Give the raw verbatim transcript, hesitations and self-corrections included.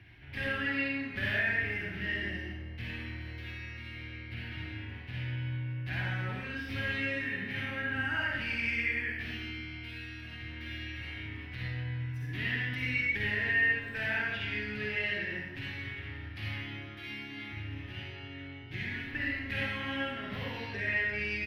Coming back in a minute. Hours later, you're not here. It's an empty bed without you in it. You've been gone the whole damn evening.